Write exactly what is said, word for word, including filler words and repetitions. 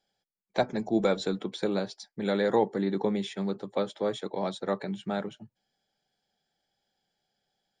Täpne kuupäev sõltub sellest, millal Euroopa Liidu komisjon võtab vastu asjakohase rakendusmääruse.